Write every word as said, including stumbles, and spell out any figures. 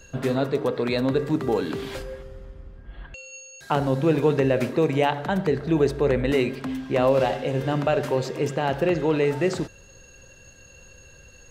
Campeonato ecuatoriano de fútbol. Anotó el gol de la victoria ante el Club Sport Emelec y ahora Hernán Barcos está a tres goles de su